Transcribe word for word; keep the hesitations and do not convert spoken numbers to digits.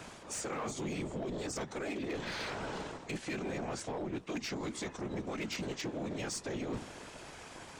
Сразу его не закрыли. Эфирные масла улетучиваются, и кроме горечи ничего не остается.